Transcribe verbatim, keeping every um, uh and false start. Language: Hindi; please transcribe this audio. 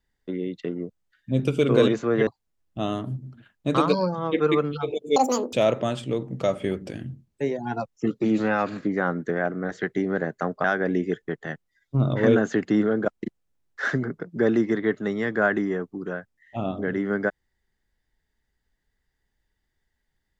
यही चाहिए। नहीं तो फिर तो गले इस वजह। हाँ, नहीं तो हाँ हाँ, गले फिर वरना। में चार पांच लोग काफी होते हैं। अरे यार, अब सिटी में आप भी जानते हो यार, मैं सिटी में रहता हूँ, क्या गली क्रिकेट है। हाँ है वही। ना, सिटी में गाड़ी गली क्रिकेट नहीं है, गाड़ी है पूरा। हाँ गली में